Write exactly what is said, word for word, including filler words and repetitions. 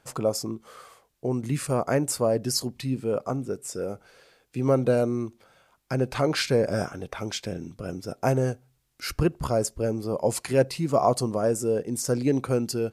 aufgelassen und liefere ein, zwei disruptive Ansätze, wie man dann eine Tankstelle, äh, eine Tankstellenbremse, eine Spritpreisbremse auf kreative Art und Weise installieren könnte,